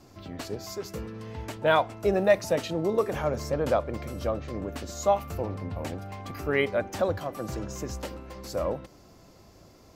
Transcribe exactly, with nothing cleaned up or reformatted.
Q SYS system. Now, in the next section, we'll look at how to set it up in conjunction with the soft phone component to create a teleconferencing system. So,